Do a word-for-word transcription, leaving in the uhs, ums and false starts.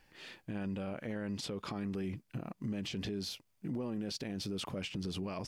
And uh, Aaron so kindly uh, mentioned his willingness to answer those questions as well.